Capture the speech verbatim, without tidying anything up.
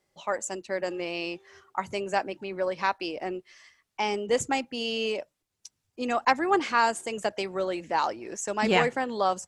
heart-centered, and they are things that make me really happy. And and this might be, you know, everyone has things that they really value. So my yeah. boyfriend loves